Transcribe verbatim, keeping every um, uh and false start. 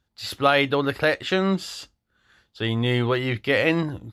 displayed all the collections, so you knew what you were getting.